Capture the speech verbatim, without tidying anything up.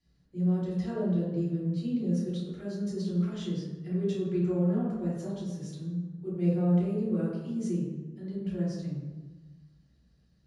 The amount of talent and even genius which the present system crushes, and which would be drawn out by such a system, would make our daily work easy and interesting.